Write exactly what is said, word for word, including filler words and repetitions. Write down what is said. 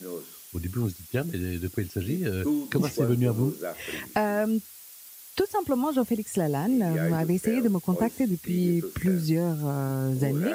Au début, on se dit: «Tiens, mais de de quoi il s'agit?» heu, comment c'est venu à vous? Hem, tout simplement, Jean-Félix Lalanne, heu, avait essayé de me contacter depuis plusieurs, heu, années.